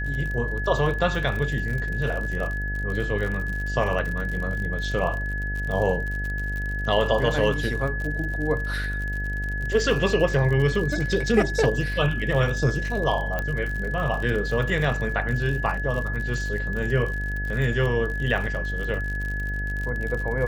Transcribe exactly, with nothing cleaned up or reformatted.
一我我到时候当时赶过去已经肯定是来不及了，我就说跟他们算了吧，你们你们你们吃吧，然后然后到到时候去喜欢咕咕咕啊。不是不是我喜欢咕咕，是是真真的手机突然就没电了，手机太老了，就没没办法，这个时候电量从百分之百掉到百分之十，可能就可能也就一两个小时的事儿。不，你的朋友